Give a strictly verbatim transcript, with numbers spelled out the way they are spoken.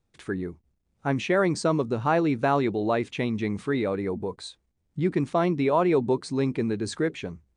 For you. I'm sharing some of the highly valuable life-changing free audiobooks. You can find the audiobooks link in the description.